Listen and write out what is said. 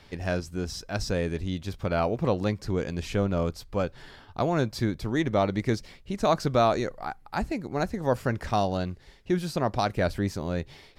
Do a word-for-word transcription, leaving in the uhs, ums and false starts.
It has this essay that he just put out. We'll put a link to it in the show notes, but I wanted to to read about it because he talks about, you know, I, I think when I think of our friend Colin, he was just on our podcast recently.